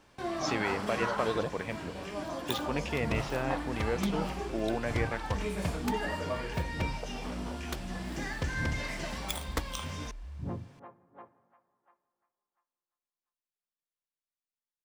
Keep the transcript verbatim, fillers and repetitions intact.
se ve en varias partes. Por ejemplo, se supone que en ese universo hubo una guerra con...